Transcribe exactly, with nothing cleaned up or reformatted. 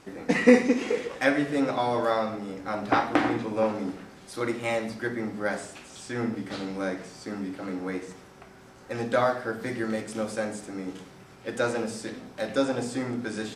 Everything all around me, on top of me, below me, sweaty hands gripping breasts, soon becoming legs, soon becoming waist. In the dark, her figure makes no sense to me. It doesn't assume, it doesn't assume the position